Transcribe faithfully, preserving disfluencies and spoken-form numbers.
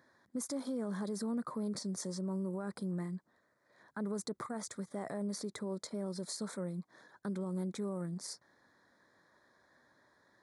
Mister Hale had his own acquaintances among the working men, and was depressed with their earnestly told tales of suffering and long endurance.